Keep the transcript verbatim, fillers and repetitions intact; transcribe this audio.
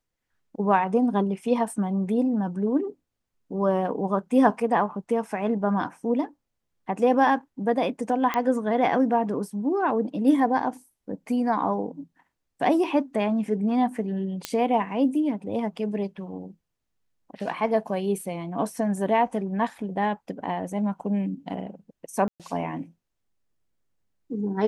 وبعدين غلفيها في منديل مبلول و- وغطيها كده او حطيها في علبة مقفولة. هتلاقيها بقى بدأت تطلع حاجة صغيرة قوي بعد اسبوع، وانقليها بقى في طينة او في اي حتة، يعني في جنينة في الشارع عادي، هتلاقيها كبرت وهتبقى حاجة كويسة. يعني اصلا زراعة النخل ده بتبقى زي ما يكون آه، صدقة يعني. معاكي